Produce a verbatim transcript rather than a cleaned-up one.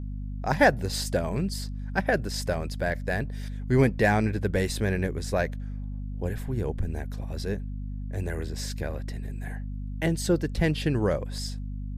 I had the stones. I had the stones back then. We went down into the basement, and it was like, what if we opened that closet and there was a skeleton in there? And so the tension rose.